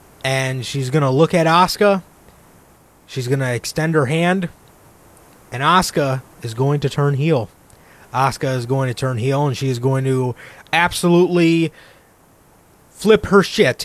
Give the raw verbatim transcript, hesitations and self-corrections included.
And she's going to look at Asuka. She's going to extend her hand. And Asuka is going to turn heel. Asuka is going to turn heel, and she is going to absolutely flip her shit